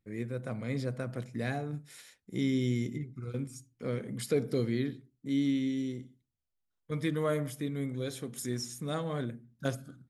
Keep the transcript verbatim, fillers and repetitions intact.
A vida também já está partilhado e, e pronto. Eh, Gostei de te ouvir e continua a investir no inglês se for preciso. Se não, olha, estás,